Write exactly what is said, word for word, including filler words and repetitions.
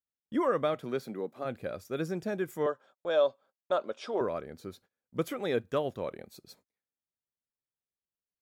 You are about to listen to a podcast that is intended for, well, not mature audiences, but certainly adult audiences.